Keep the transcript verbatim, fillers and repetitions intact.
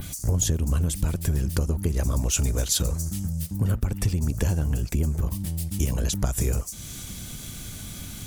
Un ser humano es parte del todo que llamamos universo, una parte limitada en el tiempo y en el espacio.